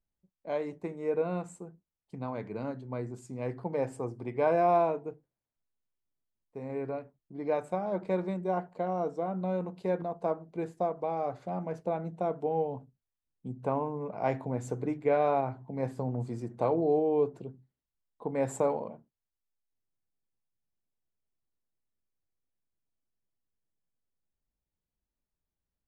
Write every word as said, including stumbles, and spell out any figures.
Aí tem herança, que não é grande, mas assim, aí começa as brigaiadas. Tem herança, ligação, ah, eu quero vender a casa. Ah, não, eu não quero, não, tá, o preço tá baixo. Ah, mas para mim tá bom. Então, aí começa a brigar, começa um não visitar o outro, começa.